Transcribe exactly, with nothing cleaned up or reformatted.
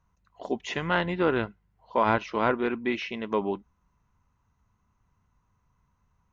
خب چه معنی داره خواهر شوهر بره بشینه و با